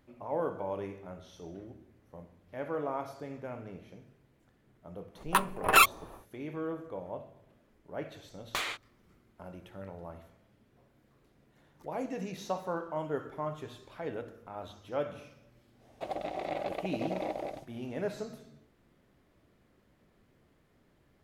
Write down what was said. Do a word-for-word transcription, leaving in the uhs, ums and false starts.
our body and soul from everlasting damnation, and obtain for us the favour of God, righteousness, and eternal life. Why did he suffer under Pontius Pilate as judge? That he, being innocent,